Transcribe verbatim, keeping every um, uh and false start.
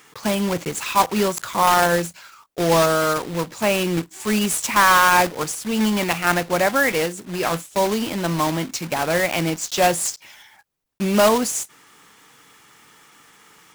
playing with his Hot Wheels cars, or we're playing freeze tag or swinging in the hammock, whatever it is, we are fully in the moment together, and it's just most